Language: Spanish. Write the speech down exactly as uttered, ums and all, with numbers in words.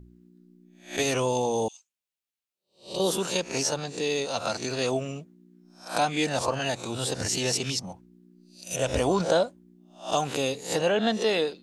Pero todo surge precisamente a partir de un cambio en la forma en la que uno se percibe a sí mismo. La pregunta, aunque generalmente